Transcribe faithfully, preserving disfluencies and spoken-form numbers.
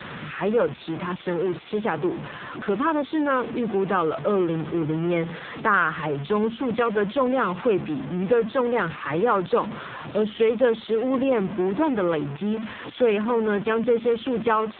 还有其他生物吃下肚。可怕的是呢，预估到了二零五零年，大海中塑胶的重量会比鱼的重量还要重。而随着食物链不断的累积，最后呢，将这些塑胶